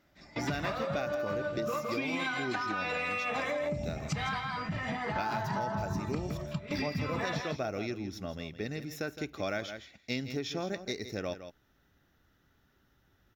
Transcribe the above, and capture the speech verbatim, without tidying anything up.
زنک بدکاره بسیار برجوانه‌اش قرار دارد. بعدها پذیرفت خاطراتش را برای روزنامه‌ای بنویسد که کارش انتشار اعتراف